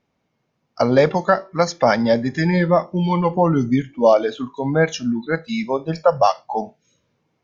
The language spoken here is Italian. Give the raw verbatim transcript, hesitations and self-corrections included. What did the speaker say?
All'epoca la Spagna deteneva un monopolio virtuale sul commercio lucrativo del tabacco.